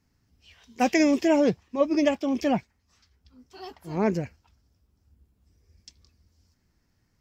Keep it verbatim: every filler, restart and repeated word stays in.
दाते उतरा हो मैं भी जाता हूँ चला हाँ जा